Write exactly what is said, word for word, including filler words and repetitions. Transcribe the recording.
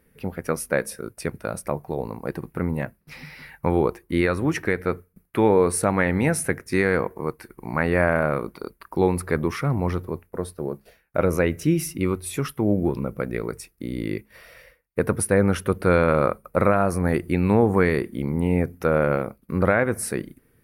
кем хотел стать, тем-то стал клоуном. Это вот про меня. Вот. И озвучка – это то самое место, где вот моя вот клоунская душа может вот просто вот разойтись и вот все что угодно поделать. И это постоянно что-то разное и новое, и мне это нравится.